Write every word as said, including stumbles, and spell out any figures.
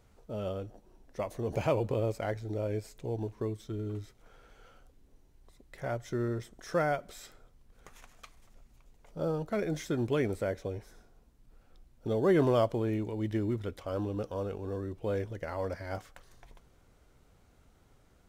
Uh, drop from the battle bus, action dice, storm approaches, some captures, some traps. Uh, I'm kind of interested in playing this actually. I know regular Monopoly, what we do, we put a time limit on it whenever we play, like an hour and a half.